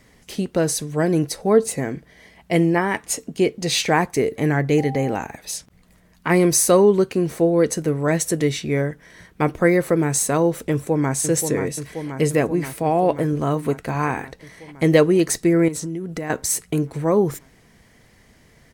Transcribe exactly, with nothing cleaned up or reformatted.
keep us running towards him and not get distracted in our day-to-day lives. I am so looking forward to the rest of this year. My prayer for myself and for my sisters and for my, and for my, is that we fall in love with God and that we experience new depths and growth